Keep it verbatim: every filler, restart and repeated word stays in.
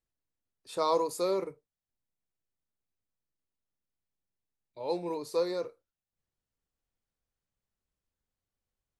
شعره قصير. عمره قصير.